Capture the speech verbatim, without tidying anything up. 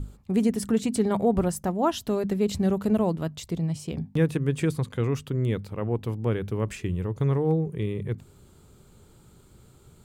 видит исключительно образ того, что это вечный рок-н-ролл двадцать четыре на семь? Я тебе честно скажу, что нет. Работа в баре — это вообще не рок-н-ролл, и это